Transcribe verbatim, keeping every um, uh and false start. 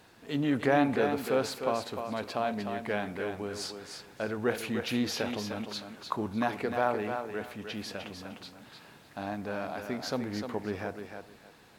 In Uganda, the first part of my time in Uganda was at a refugee settlement called Nakivale Refugee Settlement. And uh, I think some of you probably had